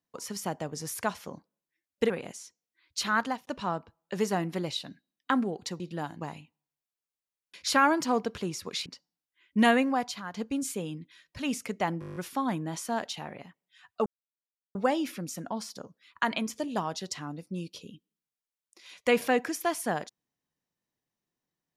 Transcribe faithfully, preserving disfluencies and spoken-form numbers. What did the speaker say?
have said there was a scuffle. But here he is. Chad left the pub of his own volition and walked to he'd learned way. Sharon told the police what she'd. Knowing where Chad had been seen, police could then refine their search area, away from St Austell and into the larger town of Newquay. They focused their search